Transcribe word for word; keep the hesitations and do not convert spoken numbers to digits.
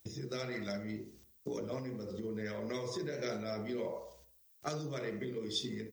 စစ်သားတွေလာပြီးဟိုအလောင်းတွေမကြိုးနေအောင်တော့စစ်တပ်ကလာပြီးတော့အသုဘတွေပြလို့ရှိရင်